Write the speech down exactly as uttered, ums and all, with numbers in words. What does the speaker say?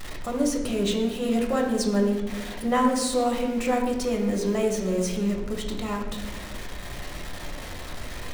On this occasion he had won his money, and Alice saw him drag it in as lazily as he had pushed it out.